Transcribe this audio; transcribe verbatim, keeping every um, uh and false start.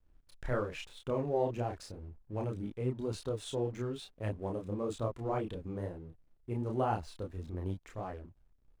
perished Stonewall Jackson, one of the ablest of soldiers and one of the most upright of men, in the last of his many triumphs.